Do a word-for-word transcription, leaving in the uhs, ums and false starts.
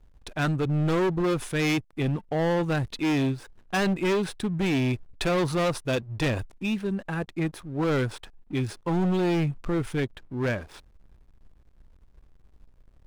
and the nobler faith in all that is and is to be tells us that death, even at its worst, is only perfect rest.